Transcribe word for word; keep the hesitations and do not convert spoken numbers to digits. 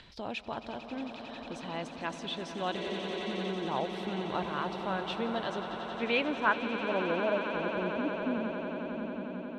Ausdauersportarten, das heißt klassisches Nordic-Walking, Laufen, Radfahren, Schwimmen, also Bewegungsarten, die von einem längeren Zeitraum